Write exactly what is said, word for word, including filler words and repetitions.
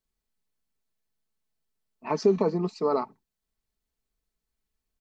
حاسس ان انتوا عايزين نص ملعب.